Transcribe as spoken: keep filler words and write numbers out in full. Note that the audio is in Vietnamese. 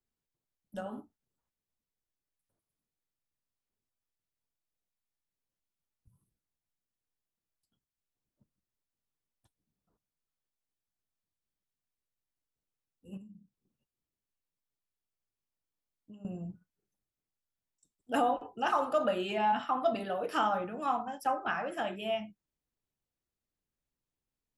Đúng. Ừ. Ừ. Đúng, nó không có bị không có bị lỗi thời đúng không, nó sống mãi với thời gian.